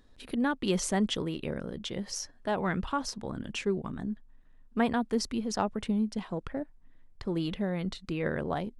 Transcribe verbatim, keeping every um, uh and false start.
She could not be essentially irreligious. That were impossible in a true woman. Might not this be his opportunity to help her? To lead her into dearer light?